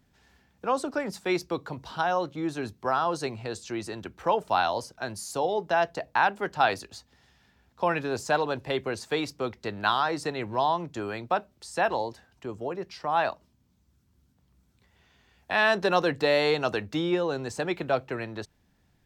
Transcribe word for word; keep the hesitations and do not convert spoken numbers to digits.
It also claims Facebook compiled users' browsing histories into profiles and sold that to advertisers. According to the settlement papers, Facebook denies any wrongdoing but settled to avoid a trial. And another day, another deal in the semiconductor industry.